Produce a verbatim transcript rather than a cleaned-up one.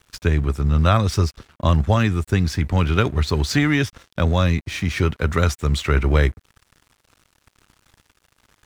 Day with an analysis on why the things he pointed out were so serious and why she should address them straight away.